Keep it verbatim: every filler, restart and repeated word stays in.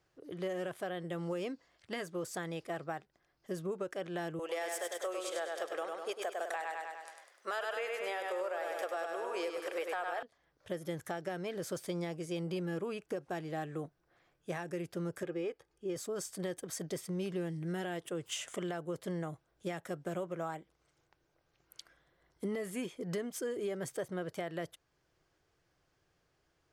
ለሬፈረንደም ወይም ለህዝብ ውሳኔ ይቀርባል። ህዝቡ በቀላሉ ሊያጸድቀው ይችላል ተብሎ ይጠበቃል። ማርግሬት ኒያጎራ የተባሉ የምክር ቤት አባል ፕሬዝዳንት ካጋሜ ለሶስተኛ ጊዜ እንዲመሩ ይገባል ይላሉ። የሀገሪቱ ምክር ቤት የ3 ነጥብ ስድስት ሚሊዮን መራጮች ፍላጎትን ነው ያከበረው ብለዋል። እነዚህ ድምጽ የመስጠት መብት ያላቸው